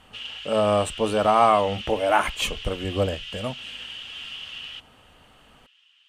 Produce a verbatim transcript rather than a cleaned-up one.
uh, sposerà un poveraccio, tra virgolette, no?